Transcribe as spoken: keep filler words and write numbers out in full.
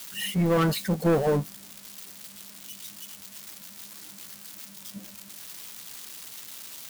She wants to go home.